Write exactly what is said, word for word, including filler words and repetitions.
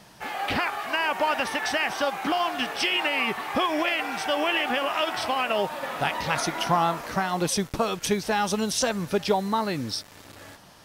Capped now by the success of Blonde Genie, who wins the William Hill Oaks final. That classic triumph crowned a superb two thousand seven for John Mullins.